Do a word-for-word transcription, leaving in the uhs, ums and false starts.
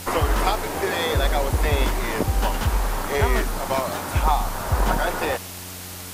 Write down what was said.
So the topic today, like I was saying, is, is about a top. Like I said,